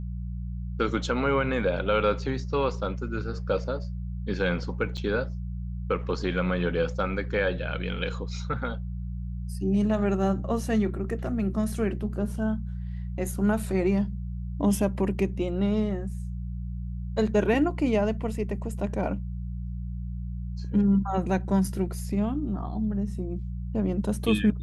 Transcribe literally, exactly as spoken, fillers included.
Se escucha muy buena idea. La verdad sí he visto bastantes de esas casas y se ven súper chidas. Pero pues sí, la mayoría están de que allá, bien lejos. Sí, la verdad, o sea, yo creo que también construir tu casa es una feria, o sea, porque tienes el terreno que ya de por sí te cuesta caro, Sí. más la construcción, no, hombre, sí, te avientas tus Y